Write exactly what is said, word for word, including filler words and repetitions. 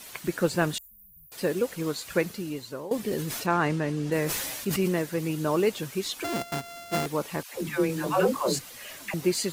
because I'm sure, look, he was twenty years old at the time, and uh, he didn't have any knowledge or history of what happened during the Holocaust. And this is